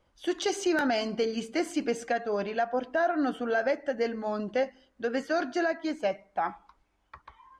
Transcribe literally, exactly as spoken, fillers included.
Successivamente gli stessi pescatori la portarono sulla vetta del monte dove sorge la chiesetta.